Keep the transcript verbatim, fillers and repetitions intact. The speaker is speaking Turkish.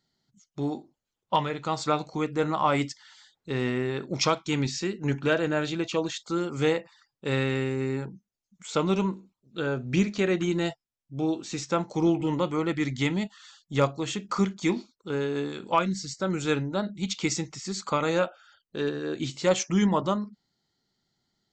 Bu Amerikan Silahlı Kuvvetleri'ne ait e, uçak gemisi nükleer enerjiyle çalıştı ve e, sanırım e, bir kereliğine bu sistem kurulduğunda böyle bir gemi yaklaşık kırk yıl e, aynı sistem üzerinden hiç kesintisiz karaya e, ihtiyaç duymadan